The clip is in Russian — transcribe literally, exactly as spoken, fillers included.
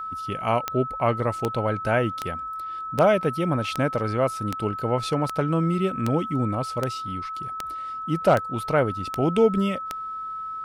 а об агрофотовольтаике. Да, эта тема начинает развиваться не только во всем остальном мире, но и у нас в Россиюшке. Итак, устраивайтесь поудобнее.